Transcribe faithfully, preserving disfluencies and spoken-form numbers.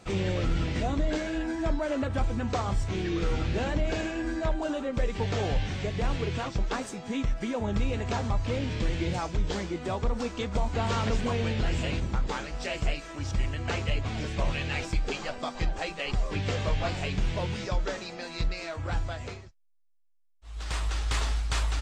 Incoming, I'm running up, dropping them bombs, still gunning. I'm willing and ready for war. Get down with the clowns from I C P, V O N E and the Cosmos King. Bring it how we bring it, dog. Got a wicked bonker Halloween. I'm Violent J hate, we screaming Mayday. Cause born in I C P, a fucking payday. We give away hate, but we already millionaire rapper haters.